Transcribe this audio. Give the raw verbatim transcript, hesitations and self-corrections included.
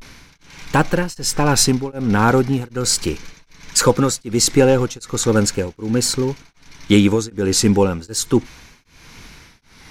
Tatra se stala symbolem národní hrdosti, schopnosti vyspělého československého průmyslu, její vozy byly symbolem vzestupu.